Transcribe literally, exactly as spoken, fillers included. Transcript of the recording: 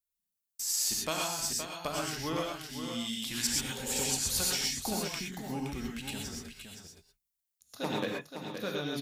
C'est pas, c'est pas un joueur qui, qui risque de confiance. C'est pour ça que je suis convaincu que Hugo peut le piquer un sept. Très bien, très bien, très bien.